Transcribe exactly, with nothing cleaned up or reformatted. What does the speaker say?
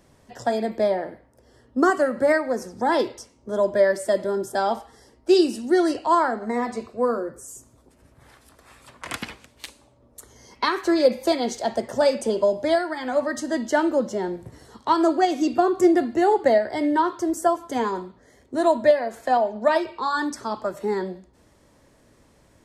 Clay to Bear. Mother Bear was right, Little Bear said to himself. These really are magic words. After he had finished at the clay table, Bear ran over to the jungle gym. On the way, he bumped into Bill Bear and knocked himself down. Little Bear fell right on top of him.